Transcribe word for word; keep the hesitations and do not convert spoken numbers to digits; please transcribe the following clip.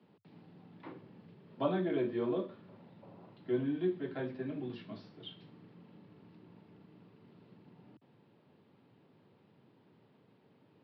Bana göre diyalog, gönüllülük ve kalitenin buluşmasıdır.